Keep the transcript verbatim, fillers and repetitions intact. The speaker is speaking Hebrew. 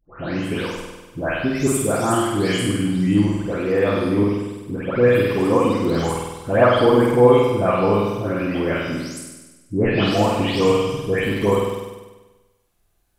להיפך, להציג תוצאה של מדיניות, קריירה, מדיניות, לטפל יכולות מסוימות, חייב קודם כל לעבוד על הדימוי העצמי. יש המון שיטות ושיטות